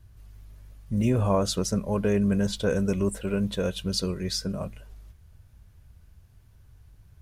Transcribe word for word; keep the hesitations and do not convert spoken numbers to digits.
Neuhaus was an ordained minister in the Lutheran Church Missouri Synod.